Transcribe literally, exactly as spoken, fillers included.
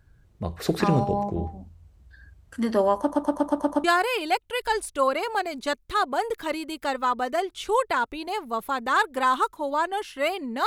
막 속쓰린 것도 없고. 어. 근데 너가 컷컷컷컷컷컷 ત્યારે ઇલેક્ટ્રિકલ સ્ટોરે મને જથ્થાબંધ ખરીદી કરવા બદલ છૂટ આપીને વફાદાર ગ્રાહક હોવાનો શ્રેય ન